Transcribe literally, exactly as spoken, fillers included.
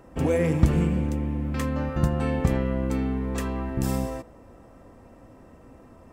Way.